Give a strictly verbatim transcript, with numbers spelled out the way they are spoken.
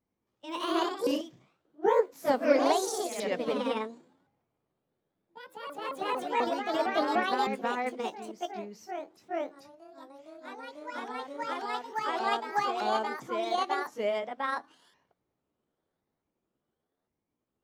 and had deep roots of relationship in him. That's, that's, that's really the right environment to produce fruit. fruit. I like what Evan said about